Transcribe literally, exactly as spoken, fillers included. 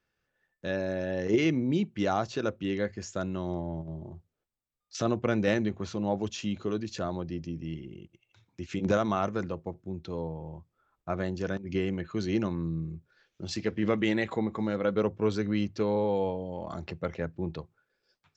Ehm, e mi piace la piega che stanno stanno prendendo in questo nuovo ciclo, diciamo, di di di di film della Marvel dopo appunto Avengers Endgame e così, non non si capiva bene come come avrebbero proseguito, anche perché appunto